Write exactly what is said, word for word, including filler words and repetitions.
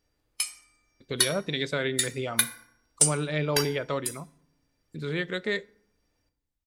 Actualidad tiene que saber inglés, digamos, como el, el obligatorio, ¿no? Entonces yo creo que